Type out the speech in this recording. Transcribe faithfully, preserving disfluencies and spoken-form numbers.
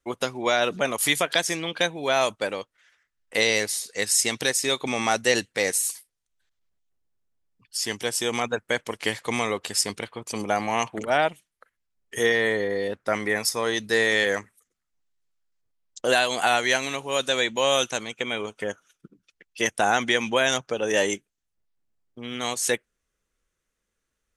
gusta jugar, bueno, FIFA casi nunca he jugado, pero es, es- siempre he sido como más del PES. Siempre he sido más del PES porque es como lo que siempre acostumbramos a jugar. Eh, también soy de... ha- Habían unos juegos de béisbol también que me gu- que, que estaban bien buenos, pero de ahí no sé.